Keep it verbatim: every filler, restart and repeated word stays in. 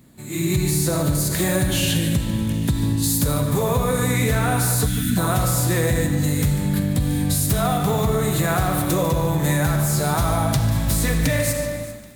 Иисус воскресший, с тобой я наследник, с тобой я в доме Отца. Все песни